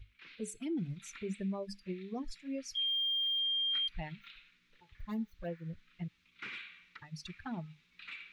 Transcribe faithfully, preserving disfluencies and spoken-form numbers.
His Eminence is the most illustrious past, times present, and times to come.